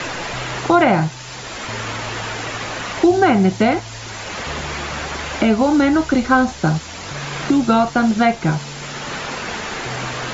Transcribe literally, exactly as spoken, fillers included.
Ωραία. Πού μένετε? Εγώ μένω Κρυχάστα. Του Γόταν δέκα.